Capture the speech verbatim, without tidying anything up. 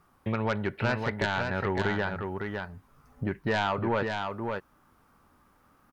มันวันหยุดราชการนะรู้หรือยังรู้หรือยังหยุดยาวด้วยยาวด้วย